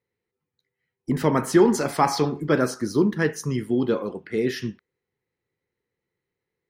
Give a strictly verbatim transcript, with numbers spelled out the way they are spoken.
Informationserfassung über das Gesundheitsniveau der europäischen